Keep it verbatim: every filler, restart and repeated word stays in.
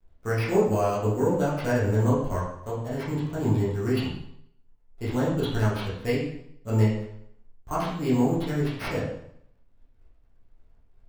For a short while, the world outside of Menlo Park held Edison's claims in derision. His lamp was pronounced a fake, a myth, possibly a momentary success.